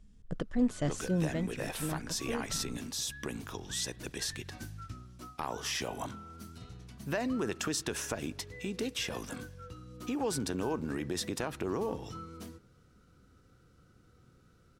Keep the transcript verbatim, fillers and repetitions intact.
But the princess soon ventured to knock them with their fancy icing and sprinkles, said the biscuit. I'll show them. Then, with a twist of fate, he did show them. He wasn't an ordinary biscuit after all.